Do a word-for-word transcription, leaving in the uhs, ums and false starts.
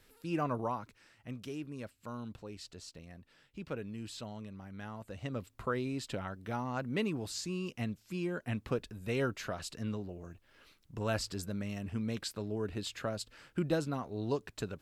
feet on a rock and gave me a firm place to stand. He put a new song in my mouth, a hymn of praise to our God. Many will see and fear and put their trust in the Lord. Blessed is the man who makes the Lord his trust, who does not look to the